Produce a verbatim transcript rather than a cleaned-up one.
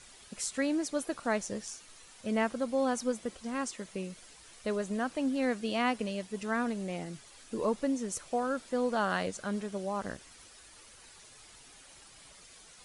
Extreme as was the crisis, inevitable as was the catastrophe, there was nothing here of the agony of the drowning man who opens his horror-filled eyes under the water.